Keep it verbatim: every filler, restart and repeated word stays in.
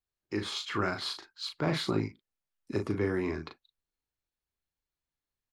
is stressed, especially at the very end.